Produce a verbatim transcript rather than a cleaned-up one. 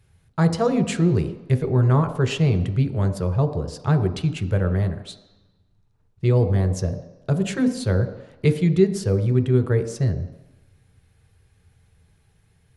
I tell you truly, if it were not for shame to beat one so helpless, I would teach you better manners. The old man said, Of a truth, sir, if you did so, you would do a great sin.